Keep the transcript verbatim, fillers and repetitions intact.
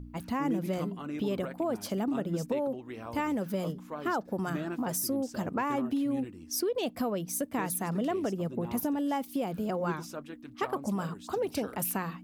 a ta Novel fiye da kowace lambar yabo ta Novel. Ha kuma masu karɓa biyu su ne kawai suka samu lambar yabo ta zaman lafiya da yawa. Haka kuma kwamitin ƙasa